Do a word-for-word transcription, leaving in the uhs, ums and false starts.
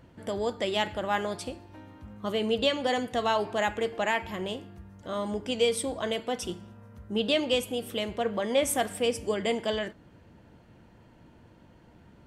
તવો તૈયાર કરવાનો છે। હવે મીડિયમ ગરમ તવા ઉપર આપણે પરાઠાને મૂકી દઈશું અને પછી મીડિયમ ગેસની ફ્લેમ પર બંને સરફેસ ગોલ્ડન કલર